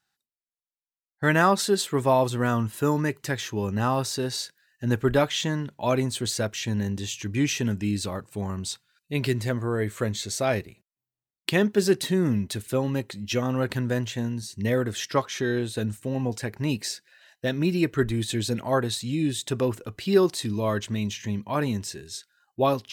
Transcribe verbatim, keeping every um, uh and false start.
Her analysis revolves around filmic textual analysis and the production, audience reception, and distribution of these art forms in contemporary French society. Kemp is attuned to filmic genre conventions, narrative structures, and formal techniques that media producers and artists use to both appeal to large mainstream audiences while